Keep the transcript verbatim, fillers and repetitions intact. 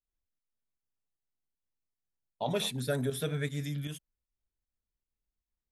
Ama şimdi sen Göztepe pek iyi değil diyorsun.